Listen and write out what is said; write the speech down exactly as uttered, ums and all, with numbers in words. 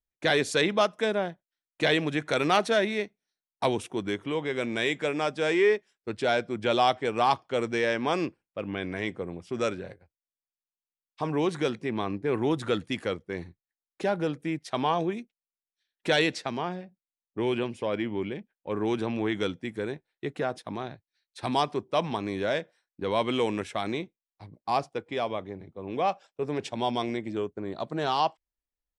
क्या ये सही बात कह रहा है? क्या ये मुझे करना चाहिए? अब उसको देख लो कि अगर नहीं करना चाहिए तो चाहे तू जला के राख कर दे ऐ मन, पर मैं नहीं करूंगा, सुधर जाएगा। हम रोज गलती मानते हैं, रोज गलती करते हैं। क्या गलती क्षमा हुई? क्या ये क्षमा है? रोज हम सॉरी बोले और रोज हम वही गलती करें, ये क्या क्षमा है? क्षमा तो तब मानी जाए जब अब लो निशानी, आज तक की अब आगे नहीं करूंगा, तो तुम्हें क्षमा मांगने की जरूरत नहीं। अपने आप